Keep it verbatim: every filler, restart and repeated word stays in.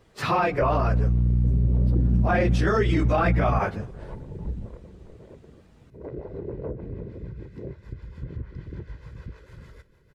High God, I adjure you by God.